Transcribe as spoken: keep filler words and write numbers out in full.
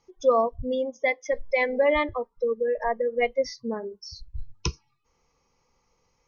Drop means that September and October are the wettest months.